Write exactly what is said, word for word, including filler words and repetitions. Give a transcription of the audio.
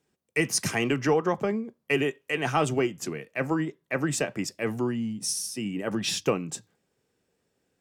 it's kind of jaw-dropping, and it and it has weight to it. Every every set piece, every scene, every stunt